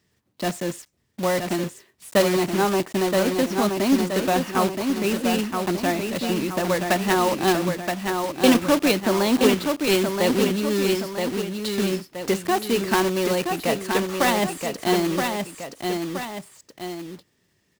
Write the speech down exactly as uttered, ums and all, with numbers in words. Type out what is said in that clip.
justice work justice and studying economics, and I wrote this whole thing just about how crazy, I'm sorry, I shouldn't use that word, but how, um, but how inappropriate the language is that we use that we use to discuss the economy, like it gets depressed and and and